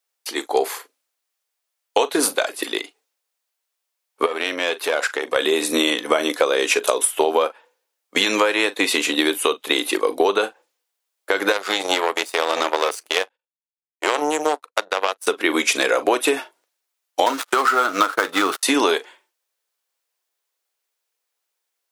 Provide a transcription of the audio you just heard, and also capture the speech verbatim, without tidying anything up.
Масляков. От издателей. Во время тяжкой болезни Льва Николаевича Толстого в январе тысяча девятьсот третьего года, когда жизнь его висела на волоске, и он не мог отдаваться привычной работе, он все же находил силы